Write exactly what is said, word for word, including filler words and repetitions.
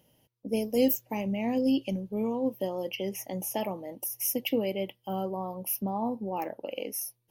They live primarily in rural villages and settlements situated along small waterways.